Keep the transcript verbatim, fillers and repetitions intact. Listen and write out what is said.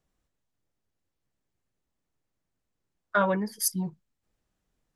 Ah, bueno, eso sí.